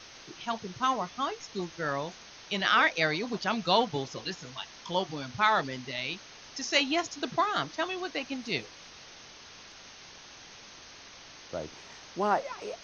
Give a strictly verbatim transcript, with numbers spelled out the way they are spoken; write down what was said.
help empower high school girls in our area, which I'm global, so this is like Global Empowerment Day, to say yes to the prom. Tell me what they can do. Right. Well, I,